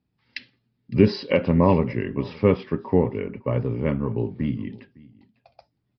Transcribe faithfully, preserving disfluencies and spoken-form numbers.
This etymology was first recorded by the Venerable Bede.